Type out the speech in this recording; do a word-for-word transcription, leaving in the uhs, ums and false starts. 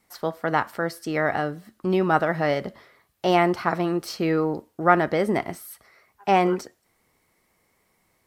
for that first year of new motherhood and having to run a business. And